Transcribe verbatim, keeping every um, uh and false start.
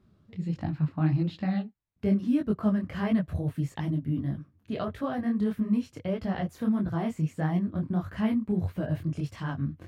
die sich da einfach vorne hinstellen. Denn hier bekommen keine Profis eine Bühne. Die AutorInnen dürfen nicht älter als fünfunddreißig sein und noch kein Buch veröffentlicht haben.